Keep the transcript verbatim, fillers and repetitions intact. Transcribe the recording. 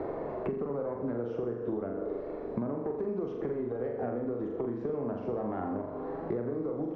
che troverò nella sua lettura. Ma non potendo scrivere, avendo a disposizione una sola mano e avendo avuto